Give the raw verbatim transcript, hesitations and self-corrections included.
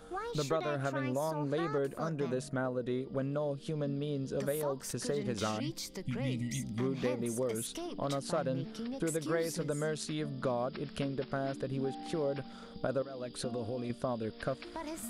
The brother, having long so labored under them? this malady, when no human means availed to save his eye, grew daily worse. On a sudden, through the grace of the mercy of God, it came to pass that he was cured by the relics of the Holy Father Cuff.